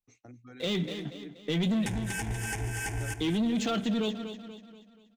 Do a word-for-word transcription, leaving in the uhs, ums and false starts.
Hani böyle... Ev, ev, evinin, evinin üç artı bir ol.